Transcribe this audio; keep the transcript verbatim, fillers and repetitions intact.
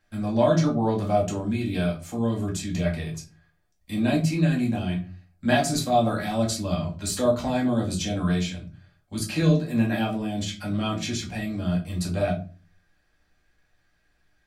and the larger world of outdoor media for over two decades. In nineteen ninety-nine, Max's father, Alex Lowe, the star climber of his generation, was killed in an avalanche on Mount Shishapangma in Tibet.